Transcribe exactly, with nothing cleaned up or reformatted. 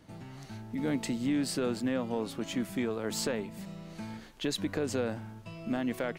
You're going to use those nail holes which you feel are safe. Just because a manufacturer